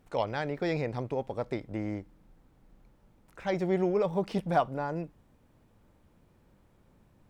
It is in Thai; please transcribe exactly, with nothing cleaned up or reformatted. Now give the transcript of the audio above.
ก่อนหน้านี้ก็ยังเห็นทำตัวปกติดีใครจะไปรู้เราเขาคิดแบบนั้น